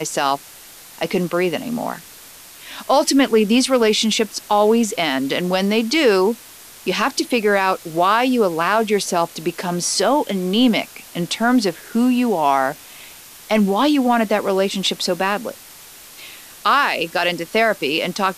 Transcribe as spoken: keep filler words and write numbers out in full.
myself. I couldn't breathe anymore. Ultimately, these relationships always end, and when they do, you have to figure out why you allowed yourself to become so anemic in terms of who you are and why you wanted that relationship so badly. I got into therapy and talked